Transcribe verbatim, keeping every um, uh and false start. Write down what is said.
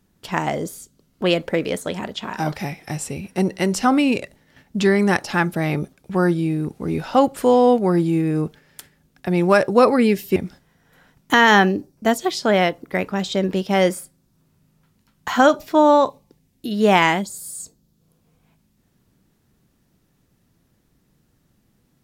because we had previously had a child. Okay, I see. And and tell me, during that time frame, were you were you hopeful? Were you, I mean, what what were you feeling? Um, that's actually a great question, because hopeful, yes.